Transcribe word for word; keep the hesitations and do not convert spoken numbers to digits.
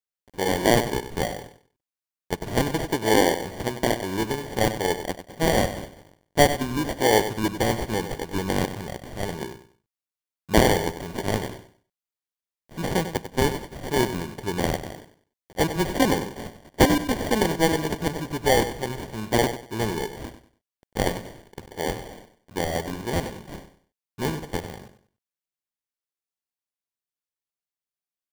The analysis says, the canvas of the world contains back a living sample of plants that be useful to the advancement of the American economy, males and females. He sent the first tribune to America, and Persimmons, any Persimmons that in the country today comes from that lineage. And, of course, there he went, named for him.